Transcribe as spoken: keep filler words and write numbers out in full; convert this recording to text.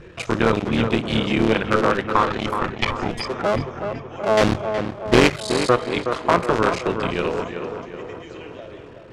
We're going to leave the E U and hurt our economy for decades to come. Um, they've struck a controversial deal